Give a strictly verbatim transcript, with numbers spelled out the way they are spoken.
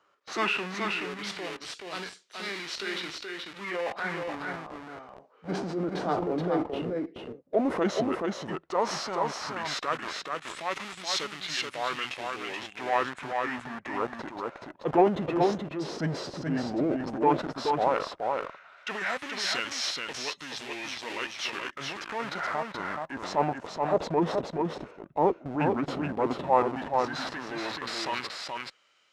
Social media response, and it's clearly stated, stated, we are angry now. This is an attack on nature. On the face of it, face of it, does sound pretty staggering. five hundred seventy environmental laws deriving from E U directives are going to just, to just cease to be laws. They're going to expire. Do we have any sense of what these laws relate to, and what's going to happen if some of, perhaps most, most of them, aren't rewritten by the time the existing laws are sun